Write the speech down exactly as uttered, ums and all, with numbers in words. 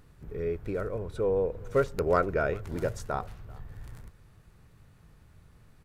a T R O. So first, the one guy, we got stopped.